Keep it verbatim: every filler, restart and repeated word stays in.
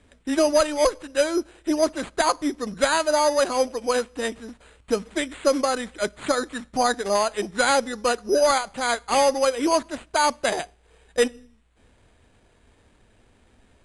You know what he wants to do? He wants to stop you from driving all the way home from West Texas to fix somebody's a church's parking lot and drive your butt wore out tires all the way. He wants to stop that. And